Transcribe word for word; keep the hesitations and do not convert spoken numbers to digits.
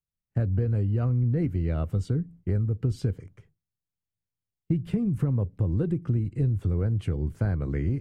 had been a young Navy officer in the Pacific. He came from a politically influential family